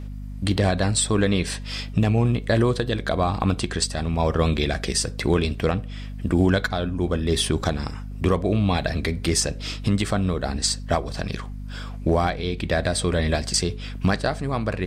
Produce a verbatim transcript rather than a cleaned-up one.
Gidaadaan Soolaniif namoonni dhaloota jalqabaa amantii kiristaanummaa warra wangeelaa keessatti waliin turan duula qaalluu balleessuu kana dura bu'ummaadhaan gaggeessan injifannoodhaanis raawwataniiru. Waa'ee Gidaadaa Soolanii ilaalchisee macaafni waan barreeffame